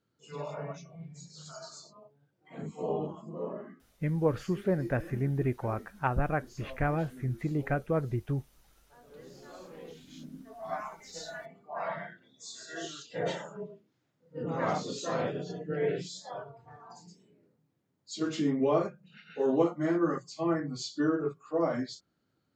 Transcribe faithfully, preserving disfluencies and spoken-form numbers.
Enbor zuzen eta zilindrikoak, adarrak pixka bat zintzilikatuak ditu. Searching what or what manner of time the Spirit of Christ